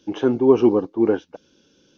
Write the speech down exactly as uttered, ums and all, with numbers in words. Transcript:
Comencen dues obertures d'arc.